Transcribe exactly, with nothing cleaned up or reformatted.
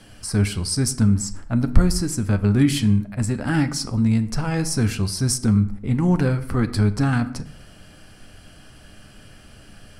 social systems, and the process of evolution as it acts on the entire social system in order for it to adapt